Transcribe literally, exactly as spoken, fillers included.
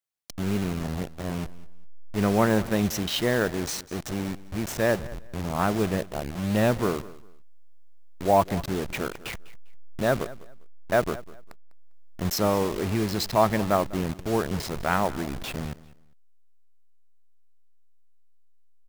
meeting, and, and you know, one of the things he shared is, is he, he said, you know, I would uh, never walk into a church. Never. Ever. And so he was just talking about the importance of outreach. And